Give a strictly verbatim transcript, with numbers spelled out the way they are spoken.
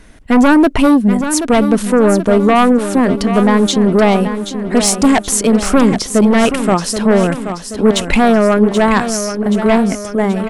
And on the pavement spread before the long front of the mansion grey, her steps imprint the night frost hoar, which pale on grass and granite lay.